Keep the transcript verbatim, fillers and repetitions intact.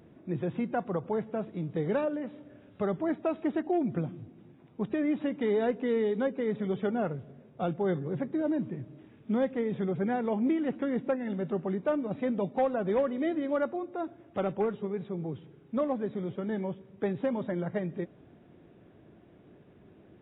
necesita propuestas integrales, propuestas que se cumplan. Usted dice que, hay que no hay que desilusionar al pueblo. Efectivamente, no hay que desilusionar a los miles que hoy están en el Metropolitano haciendo cola de hora y media en hora punta para poder subirse a un bus. No los desilusionemos, pensemos en la gente.